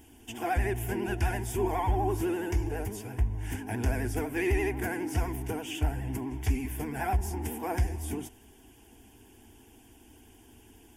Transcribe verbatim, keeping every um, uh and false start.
Streit findet ein Zuhause in der Zeit. Ein leiser Weg, ein sanfter Schein, um tief im Herzen frei zu sein.